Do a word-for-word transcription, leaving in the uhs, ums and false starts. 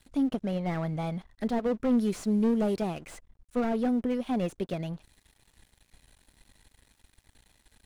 Think of me now and then, and I will bring you some new-laid eggs, for our young blue hen is beginning.